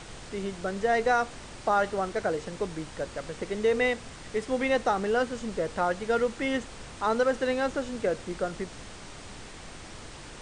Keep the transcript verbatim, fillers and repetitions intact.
तो हिट बन जाएगा पार्ट वन का कलेक्शन को बीट करके। अपने सेकेंड डे में इस मूवी ने तमिलनाडु सेशन किया थर्टी का रुपीज़, आंध्र प्रदेश तेलंगाना सेशन किया थ्री